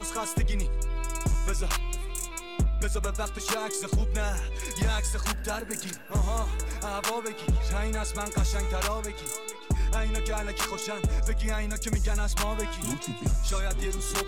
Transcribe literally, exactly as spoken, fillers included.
خستگی بذار بذار به وقتش یه عکس خوب نه یه عکس خوب تر بگیر آها هوا بگیر این از من قشنگ ترا بگیر اینا که علکی خوشن بگی اینا که میگن از ما بگی شاید یه روز صبح